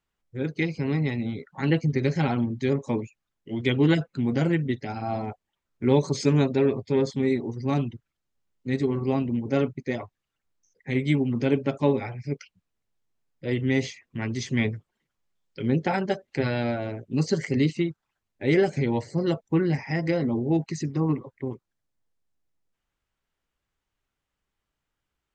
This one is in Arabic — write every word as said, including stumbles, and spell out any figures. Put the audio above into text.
غير كده كمان يعني عندك انت داخل على مونديال قوي، وجابوا لك مدرب بتاع اللي هو خسرنا دوري الابطال اسمه ايه، اورلاندو، نادي اورلاندو المدرب بتاعه. هيجيبوا المدرب ده قوي على فكره. طيب ماشي، ما عنديش مانع. طب انت عندك آه، ناصر خليفي قايل لك هيوفر لك كل حاجه لو هو كسب دوري الابطال.